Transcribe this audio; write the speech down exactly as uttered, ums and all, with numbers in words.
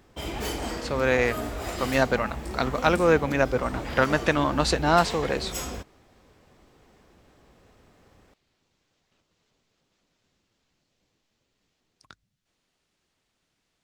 sobre comida peruana. Algo, algo de comida peruana. Realmente no, no sé nada sobre eso.